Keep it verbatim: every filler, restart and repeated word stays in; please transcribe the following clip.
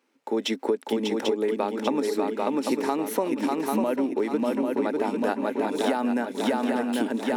ꯀꯣꯖꯤꯀꯣꯗꯀꯤ ꯅꯤꯡꯊꯧ ꯂꯩꯕꯥꯛ ꯑꯃꯁꯨꯡ ꯍꯤꯊꯥꯡꯐꯝ ꯃꯔꯨ ꯑꯣꯏꯕ ꯃꯇꯥꯡꯗ ꯌꯥꯝꯅ ꯌꯥꯝꯅ